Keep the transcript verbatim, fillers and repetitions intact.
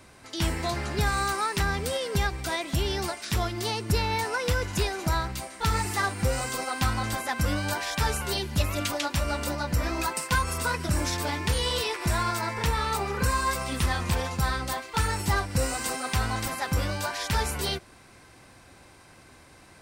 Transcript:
И полдня она меня корила, что не делаю дела. Позабыла была мама, позабыла, что с ней в детстве было, было, было, было. Как с подружками играла, про уроки забывала. Позабыла была мама, позабыла, что с ней.